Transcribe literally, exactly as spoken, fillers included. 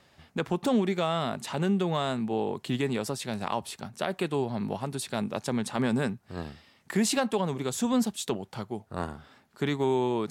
근데 보통 우리가 자는 동안 뭐 길게는 여섯 시간에서 아홉 시간, 짧게도 한 뭐 한두 시간 낮잠을 자면은 음. 그 시간 동안 우리가 수분 섭취도 못하고 어. 그리고